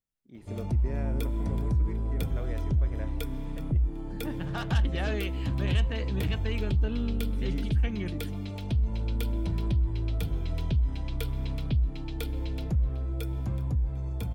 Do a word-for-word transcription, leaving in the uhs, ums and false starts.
Y se lo quité de una forma muy sutil que no la voy a decir para que la... Ya, me, me, dejaste, me dejaste ahí con todo el, sí. el cliffhanger.